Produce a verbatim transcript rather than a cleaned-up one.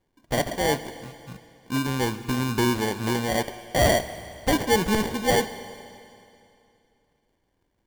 Eating those green beans and being like, eh, this one tastes like